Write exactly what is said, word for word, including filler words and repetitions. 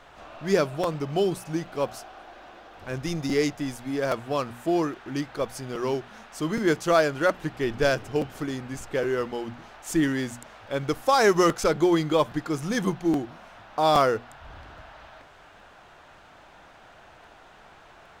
we have won the most League Cups, and in the eighties we have won four League Cups in a row. So we will try and replicate that, hopefully, in this career mode series. And the fireworks are going off because Liverpool are